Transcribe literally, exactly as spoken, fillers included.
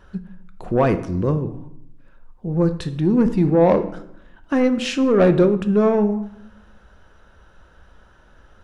quite low. What to do with you all, I am sure I don't know.